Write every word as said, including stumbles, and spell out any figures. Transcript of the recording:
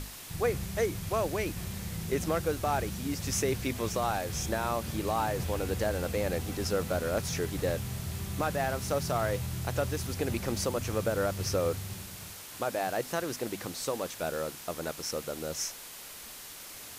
Wait, hey, whoa, wait. It's Marco's body. He used to save people's lives. Now he lies one of the dead and abandoned. He deserved better. That's true, he did. My bad, I'm so sorry. I thought this was going to become so much of a better episode. My bad, I thought it was going to become so much better of an episode than this.